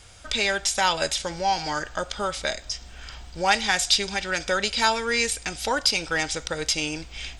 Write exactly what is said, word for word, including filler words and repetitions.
Prepared salads from Walmart are perfect. One has two hundred thirty calories and fourteen grams of protein,